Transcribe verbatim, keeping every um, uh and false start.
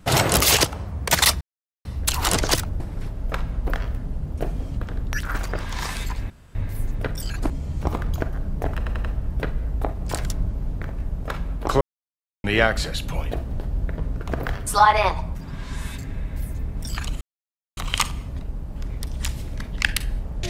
The access point. Slide in.